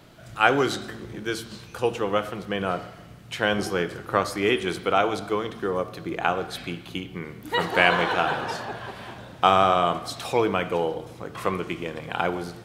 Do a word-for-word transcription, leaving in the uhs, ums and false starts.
I was, this cultural reference may not translate across the ages, but I was going to grow up to be Alex P. Keaton from Family Ties. Um, it's totally my goal, like from the beginning. I was